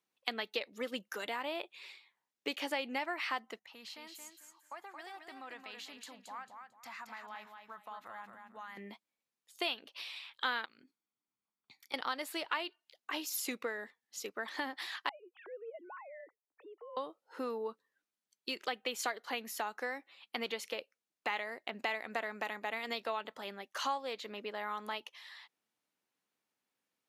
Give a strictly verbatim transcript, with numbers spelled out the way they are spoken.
and like get really good at it, because I never had the patience or the really like the motivation to want to have my life revolve around one thing. Um, and honestly, I I super super I really admire people who like they start playing soccer and they just get better and better and better and better and better, and they go on to play in like college, and maybe they're on like